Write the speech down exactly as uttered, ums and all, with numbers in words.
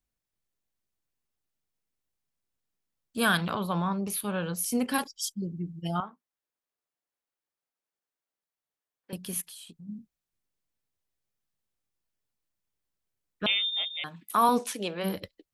Yani o zaman bir sorarız. Şimdi kaç kişiyiz biz ya? Sekiz kişi. Altı gibi